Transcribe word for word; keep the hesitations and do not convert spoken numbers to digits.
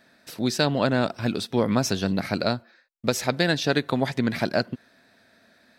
وسام وأنا هالأسبوع ما سجلنا حلقة، بس حبينا نشارككم واحدة من حلقاتنا